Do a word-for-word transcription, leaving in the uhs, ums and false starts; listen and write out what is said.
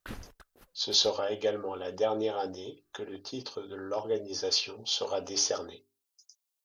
Ce sera également la dernière année que le titre de l'organisation sera décerné.